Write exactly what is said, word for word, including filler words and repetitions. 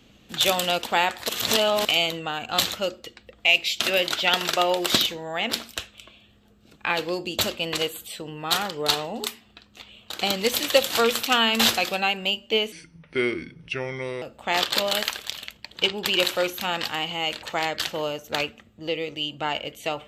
Jonah crab cocktail and my uncooked extra jumbo shrimp. I will be cooking this tomorrow. And this is the first time, like when I make this, the Jonah crab sauce, it will be the first time I had crab sauce, like literally by itself